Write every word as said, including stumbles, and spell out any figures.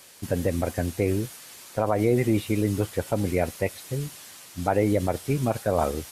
Intendent mercantil, treballa i dirigí la indústria familiar tèxtil Varella Martí i Mercadal.